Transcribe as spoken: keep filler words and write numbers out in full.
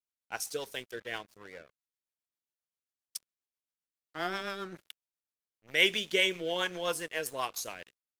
I still think they're down three oh. Um, maybe game one wasn't as lopsided.